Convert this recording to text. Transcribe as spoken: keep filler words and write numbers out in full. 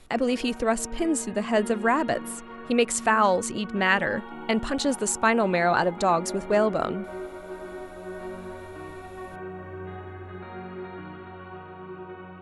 I believe he thrusts pins through the heads of rabbits. He makes fowls eat matter, and punches the spinal marrow out of dogs with whalebone.